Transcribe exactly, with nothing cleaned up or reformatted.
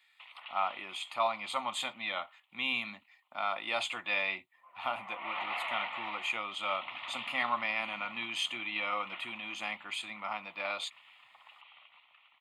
uh, is telling you. Someone sent me a meme uh, yesterday uh, that was kind of cool. It shows uh, some cameraman in a news studio and the two news anchors sitting behind the desk.